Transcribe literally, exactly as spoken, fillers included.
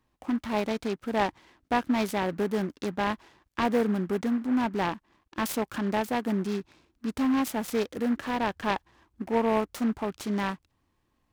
खन्थाइ रायथाइफोरा बाखनायजाबोदों एबा आदोर मोनबोदों बुङाब्ला आस' खान्दा जागोनदि बिथाङा सासे रोंखा राखा गर' थुनफावथिना